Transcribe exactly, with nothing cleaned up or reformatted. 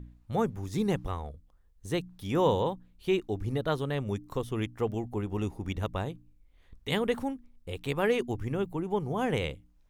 মই বুজি নাপাওঁ যে কিয় সেই অভিনেতাজনে মুখ্য চৰিত্ৰবোৰ কৰিবলৈ সুবিধা পায়। তেওঁ দেখোন একেবাৰেই অভিনয় কৰিব নোৱাৰে।